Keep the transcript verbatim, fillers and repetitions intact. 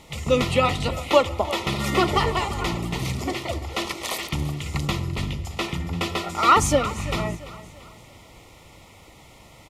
No Josh the football. Awesome.